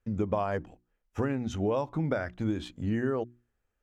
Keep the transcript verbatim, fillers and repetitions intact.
the Bible. Friends, welcome back to this year